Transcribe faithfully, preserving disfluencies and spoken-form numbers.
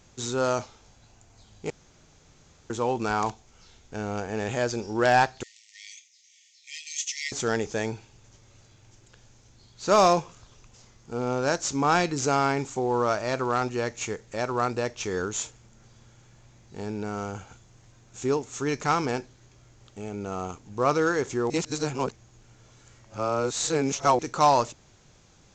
It's uh, you know, years old now, uh, and it hasn't racked or anything. So uh, that's my design for uh, Adirondack, cha Adirondack chairs, and uh, feel free to comment. And uh, brother, if you're uh, send out the call if